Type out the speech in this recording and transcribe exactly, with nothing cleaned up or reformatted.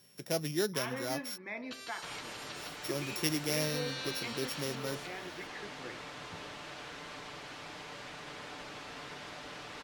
to cover your gumdrop. Join the Titty Gang, get some bitch made merch.